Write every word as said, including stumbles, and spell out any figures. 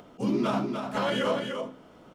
운만 가요.